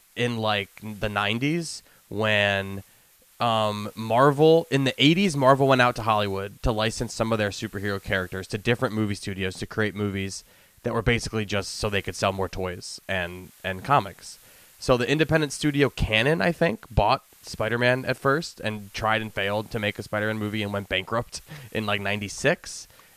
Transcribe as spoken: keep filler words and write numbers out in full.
in like the nineties when um, Marvel in the eighties, Marvel went out to Hollywood to license some of their superhero characters to different movie studios to create movies that were basically just so they could sell more toys and, and comics. So the independent studio Canon, I think, bought Spider-Man at first and tried and failed to make a Spider-Man movie and went bankrupt in like ninety-six.